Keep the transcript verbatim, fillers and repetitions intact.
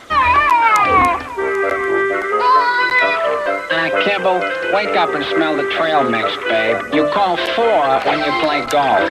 Uh, Kibble, wake up and smell the trail mix, babe. You call four when you play golf.